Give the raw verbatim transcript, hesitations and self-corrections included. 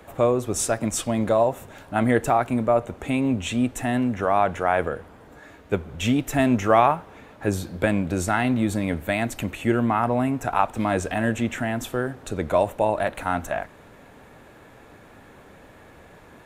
Pose with Second Swing Golf, and I'm here talking about the Ping G ten Draw driver. The G ten Draw has been designed using advanced computer modeling to optimize energy transfer to the golf ball at contact.